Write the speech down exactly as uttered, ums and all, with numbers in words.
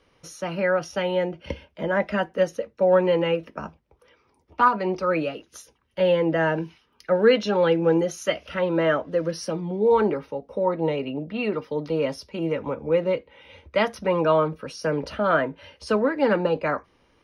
Sahara sand, and I cut this at four and an eighth by five and three eighths. And um, originally, when this set came out, there was some wonderful coordinating, beautiful D S P that went with it. That's been gone for some time. So we're going to make our